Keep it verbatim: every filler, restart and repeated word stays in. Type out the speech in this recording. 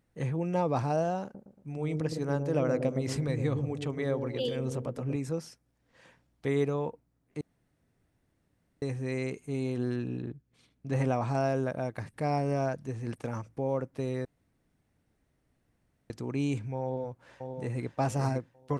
Es una bajada muy impresionante, la verdad que a mí sí me dio mucho miedo porque tenía los Sí. zapatos lisos, pero desde el, desde la bajada de la la cascada, desde el transporte, de turismo, desde que pasas a- por